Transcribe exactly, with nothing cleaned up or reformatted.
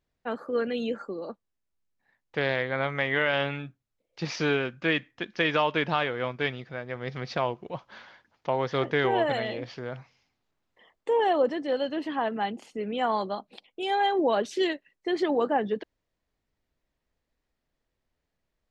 要喝那一盒。对，可能每个人就是对对这一招对他有用，对你可能就没什么效果，包括说对我可能也对，是。对，我就觉得就是还蛮奇妙的，因为我是就是我感觉